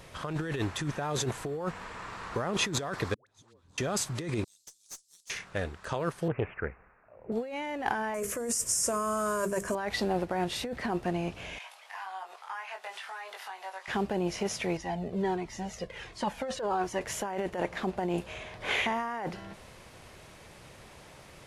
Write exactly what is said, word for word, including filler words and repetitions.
hundred in two thousand four, Brown Shoes Archivist just digging and colorful history. When I first saw the collection of the Brown Shoe Company, um, I had been trying to find other companies' histories and none existed. So first of all, I was excited that a company had